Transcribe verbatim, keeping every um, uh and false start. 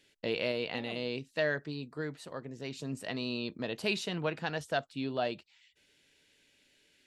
A A, N A, therapy, groups, organizations, any meditation? What kind of stuff do you like?